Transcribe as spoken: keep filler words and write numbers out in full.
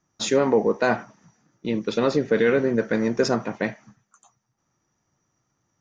Nació en Bogotá y empezó en las inferiores de Independiente Santa Fe.